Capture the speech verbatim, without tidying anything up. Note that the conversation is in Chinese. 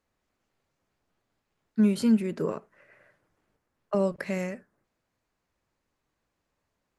女性居多。OK，